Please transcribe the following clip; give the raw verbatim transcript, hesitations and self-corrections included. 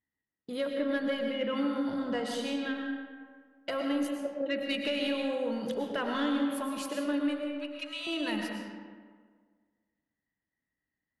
E eu que mandei vir um, um da China, eu nem verifiquei o, o tamanho, são extremamente pequeninas.